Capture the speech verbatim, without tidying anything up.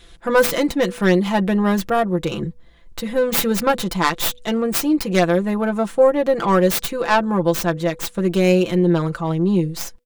Her most intimate friend had been Rose Bradwardine, to whom she was much attached, and when seen together they would have afforded an artist two admirable subjects for the gay and the melancholy muse.